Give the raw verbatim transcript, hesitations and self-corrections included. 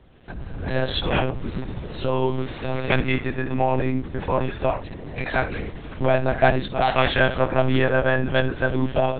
Uh, so, so can you eat it in the morning before you start? Exactly. When I can start my chef programmeren, wenn, wenn het er goed gaat.